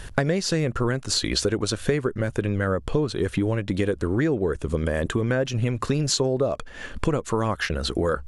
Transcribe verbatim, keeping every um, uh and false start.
I may say in parentheses that it was a favorite method in Mariposa if you wanted to get at the real worth of a man, to imagine him clean sold up, put up for auction as it were.